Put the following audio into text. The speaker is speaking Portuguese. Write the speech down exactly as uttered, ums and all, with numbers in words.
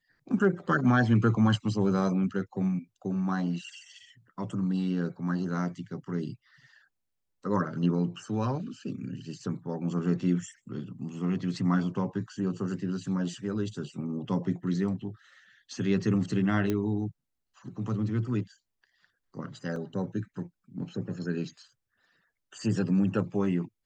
Um emprego que pague mais, um emprego com mais responsabilidade, um emprego com, com mais autonomia, com mais didática, por aí. Agora, a nível pessoal, sim, existe sempre alguns objetivos, uns objetivos assim mais utópicos e outros objetivos assim mais realistas. Um utópico, por exemplo, seria ter um veterinário completamente gratuito. Claro, isto é utópico porque uma pessoa para fazer isto precisa de muito apoio